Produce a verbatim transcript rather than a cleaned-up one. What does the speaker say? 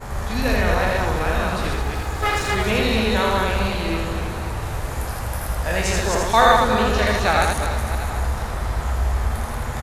Do that in our life, and we'll allow Him to. Remain in me, and I'll remain in you. And He says, well, apart from me, check this out.